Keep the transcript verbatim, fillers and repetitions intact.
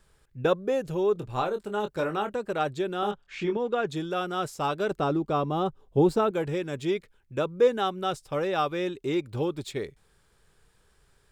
ડબ્બે ધોધ ભારતના કર્ણાટક રાજ્યના શિમોગા જિલ્લાના સાગર તાલુકામાં હોસાગઢે નજીક ડબ્બે નામના સ્થળે આવેલ એક ધોધ છે.